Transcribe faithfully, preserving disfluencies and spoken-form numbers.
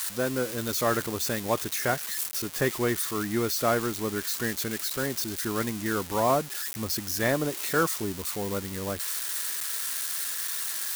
Then the, in this article is saying what to check. So the takeaway for U S divers, whether experienced or inexperienced, is if you're running gear abroad, you must examine it carefully before letting your life